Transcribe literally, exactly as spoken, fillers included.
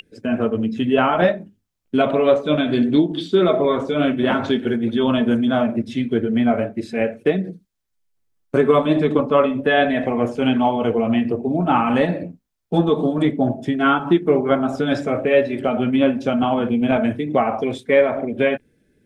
assistenza domiciliare, l'approvazione del D U P S, l'approvazione del bilancio di previsione duemilaventicinque duemilaventisette, regolamento dei controlli interni e approvazione del nuovo regolamento comunale, fondo comuni confinati, programmazione strategica duemiladiciannove duemilaventiquattro, scheda progetti